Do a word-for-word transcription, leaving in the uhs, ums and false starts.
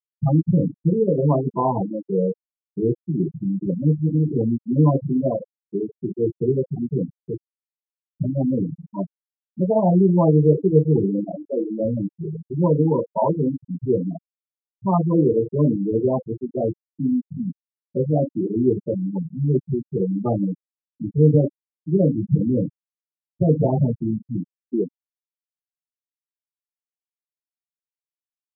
常见所有的话是包含那个国际的常见，那这边我们主要听到国际就所有常见是常见内容啊。那当然，另外一个这个是我们在原来上学的，不过如果保险起见呢，话说有的时候你国家不是在经济，而是在几个月份内，因为出事怎么办呢？你可以在院子前面再加上经济对。